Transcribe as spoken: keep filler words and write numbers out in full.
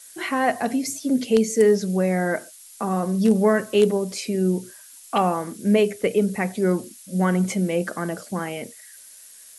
Ha- have you seen cases where um, you weren't able to um, make the impact you're wanting to make on a client